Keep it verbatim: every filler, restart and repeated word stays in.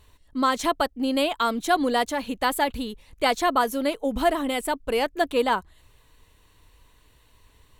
माझ्या पत्नीने आमच्या मुलाच्या हितासाठी त्याच्या बाजूने उभं राहण्याचा प्रयत्न केला